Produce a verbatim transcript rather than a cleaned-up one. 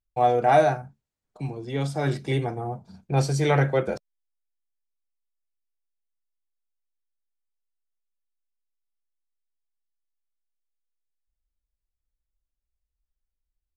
como adorada, como diosa del clima, ¿no? No sé si lo recuerdas.